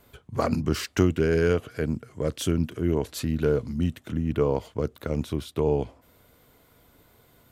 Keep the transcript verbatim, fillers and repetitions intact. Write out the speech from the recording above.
Wann besteht er und was sind eure Ziele, Mitglieder, was kannst du da?